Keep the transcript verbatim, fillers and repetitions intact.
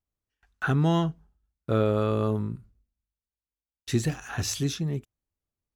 اما چیز اصلیش اینه